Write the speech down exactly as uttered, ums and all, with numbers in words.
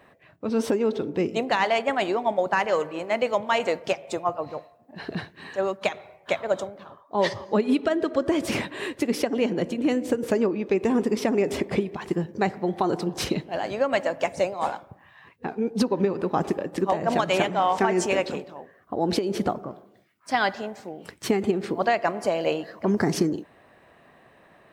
我說神有準備。點解咧？因為如果我冇帶呢條鏈咧，呢個咪就要夾住我嚿肉，就要夾夾一個鐘頭。哦，我一般都不帶這個這個項鏈的。今天神神有預備，帶上這個項鏈才可以把這個麥克風放到中間。係啦，如果唔係就夾死我啦。啊，如果沒有的話，這個這個。好，咁我哋一個開始嘅祈禱。好，我們先一起禱告。親愛天父，親愛天父，我都係感謝你，我們感謝你。